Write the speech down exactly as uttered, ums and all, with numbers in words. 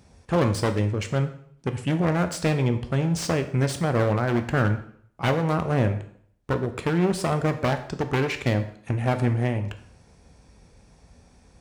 "Tell him," said the Englishman, "that if you are not standing in plain sight in this meadow when I return, I will not land, but will carry Usanga back to the British camp and have him hanged."